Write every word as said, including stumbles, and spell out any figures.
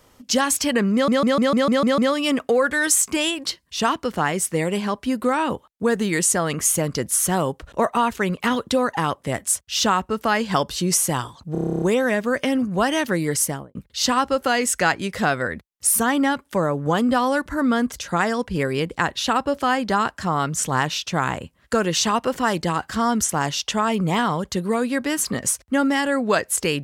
Just hit a mil- mil- mil- mil- mil- mil- million orders stage? Shopify's there to help you grow. Whether you're selling scented soap or offering outdoor outfits, Shopify helps you sell. Wherever and whatever you're selling, Shopify's got you covered. Sign up for a one dollar per month trial period at shopify.com slash try. Go to shopify.com slash try now to grow your business, no matter what stage